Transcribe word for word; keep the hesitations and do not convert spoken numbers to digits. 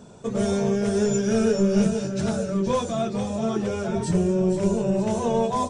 کرب و بلای تو